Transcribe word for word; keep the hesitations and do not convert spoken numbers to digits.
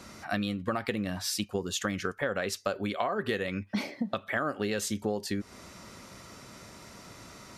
I mean, we're not getting a sequel to Stranger of Paradise, but we are getting apparently a sequel to